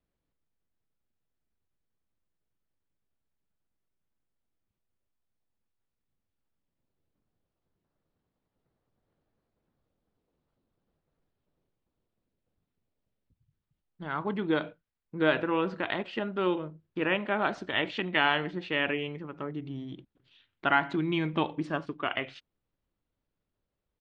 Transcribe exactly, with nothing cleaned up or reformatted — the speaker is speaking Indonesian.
Nah, aku juga nggak terlalu suka action tuh. Kirain kakak suka action kan, bisa sharing, siapa tahu jadi teracuni untuk bisa suka action.